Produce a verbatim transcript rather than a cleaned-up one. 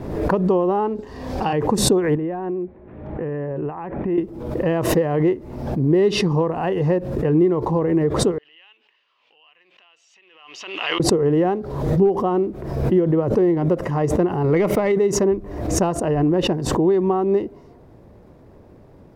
ka doodaan ay ku soo celiyaan lacagtii ee faagi meeshii hore ay ahayd El Niño ka hor inay ku soo celiyaan oo arintaas si nidaamsan ay u soo celiyaan buuqan iyo dhibaatooyinka dadka haystaan aan laga faa'iideysanin saas ayaan meeshan iskugu imaadnay